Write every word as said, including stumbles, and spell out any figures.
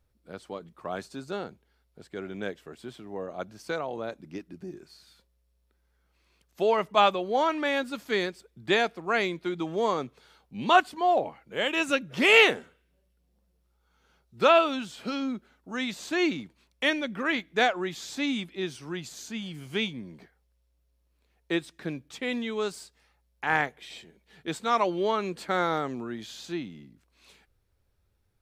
That's what Christ has done. Let's go to the next verse. This is where I just said all that to get to this. For if by the one man's offense death reigned through the one, much more, there it is again, those who receive. In the Greek, that receive is receiving. It's continuous action. It's not a one-time receive.